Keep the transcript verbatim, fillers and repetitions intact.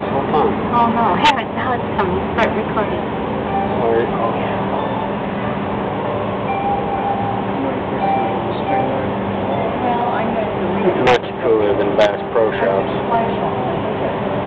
Hold on. Oh no, here it's how it's um, start recording. Sorry. Okay. Well, I'm going to delete it. Much cooler than Bass Pro Shops.